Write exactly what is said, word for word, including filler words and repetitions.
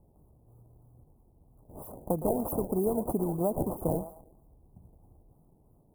Тогда я еще приеду через два часа.